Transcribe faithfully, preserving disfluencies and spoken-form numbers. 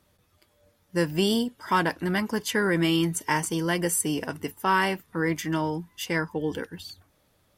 The V product nomenclature remains as a legacy of the five original shareholders.